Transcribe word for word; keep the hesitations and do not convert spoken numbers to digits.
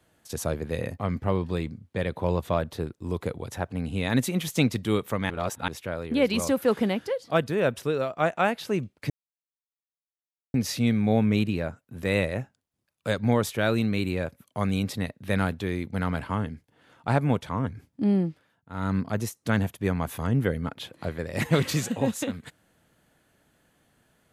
just over there. I'm probably better qualified to look at what's happening here. And it's interesting to do it from Australia. Yeah, as do you well. still feel connected? I do, absolutely. I, I actually consume more media there, more Australian media on the internet than I do when I'm at home. I have more time. Mm. Um, I just don't have to be on my phone very much over there, which is awesome.